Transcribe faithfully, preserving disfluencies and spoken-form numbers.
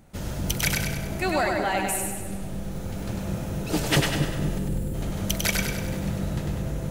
Good work, Legs.